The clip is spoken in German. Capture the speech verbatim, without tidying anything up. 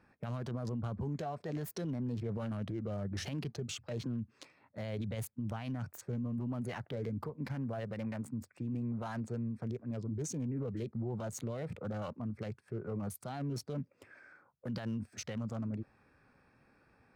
Wir haben heute mal so ein paar Punkte auf der Liste, nämlich wir wollen heute über Geschenketipps sprechen, äh, die besten Weihnachtsfilme und wo man sie aktuell denn gucken kann, weil bei dem ganzen Streaming-Wahnsinn verliert man ja so ein bisschen den Überblick, wo was läuft oder ob man vielleicht für irgendwas zahlen müsste. Und dann stellen wir uns auch nochmal die